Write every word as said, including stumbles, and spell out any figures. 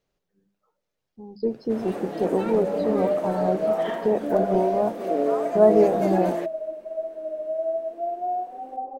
inzuki zifite ubuki mu kanwa zifite ububabare mu